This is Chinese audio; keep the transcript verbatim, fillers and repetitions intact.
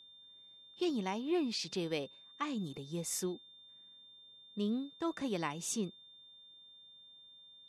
愿意来认识这位爱你的耶稣，您都可以来信。